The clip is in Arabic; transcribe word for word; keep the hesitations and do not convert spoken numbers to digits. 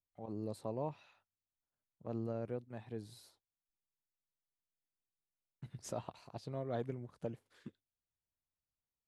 ولا صلاح ولا رياض محرز؟ صح، عشان هو الوحيد المختلف.